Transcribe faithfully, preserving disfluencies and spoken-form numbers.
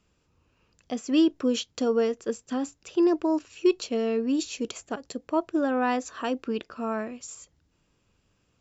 As we push towards a sustainable future, we should start to popularise hybrid cars.